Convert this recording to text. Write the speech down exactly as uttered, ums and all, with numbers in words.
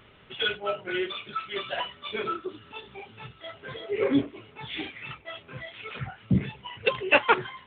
Schön, was wir jetzt gespielt haben.